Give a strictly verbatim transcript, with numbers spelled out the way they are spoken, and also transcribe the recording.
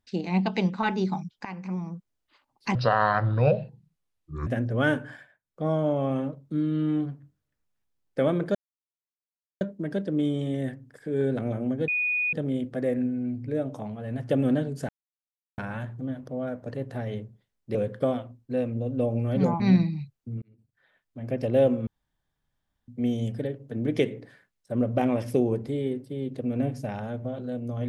โอเคอันนั้นก็เป็นข้อดีของการทำอาจารย์เนาะอาจารย์แต่ว่าก็อืมแต่ว่ามันก็มันก็จะมีคือหลังๆมันก็จะมีประเด็นเรื่องของอะไรนะจำนวนนักศึกษาใช่ไหมเพราะว่าประเทศไทยเด็กก็เริ่มลดลงน้อยลงมันก็จะเริ่มมีก็ได้เป็นวิกฤตสำหรับบางหลักสูตรที่ที่จำนวนนักศึกษาก็เริ่มน้อย